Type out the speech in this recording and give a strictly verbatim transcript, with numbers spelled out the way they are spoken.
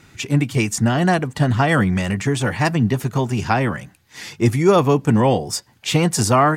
which indicates nine out of ten hiring managers are having difficulty hiring. If you have open roles, chances are